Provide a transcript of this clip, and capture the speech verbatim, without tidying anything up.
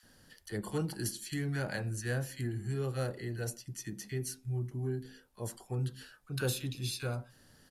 Der Grund ist vielmehr ein sehr viel höherer Elastizitätsmodul aufgrund unterschiedlicher